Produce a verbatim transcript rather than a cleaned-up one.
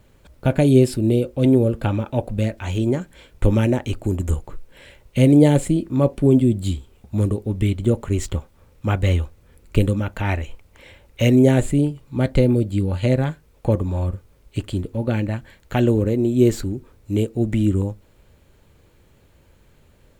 kaka Yesu ne onyuol kama ok ber ahinya to mana e kund dhok. En nyasi mapuonjo ji mondo obed jo Kristo mabeyo kendo makare. En nyasi matemo jiwo hera kod mor e kind oganda kaluwore ni Yesu ne obiro